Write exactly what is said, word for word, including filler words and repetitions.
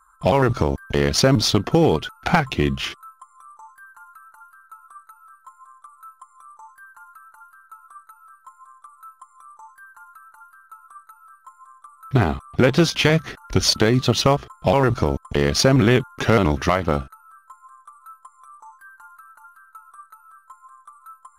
Oracle A S M Support Package. Now, let us check the status of Oracle A S M lib kernel driver.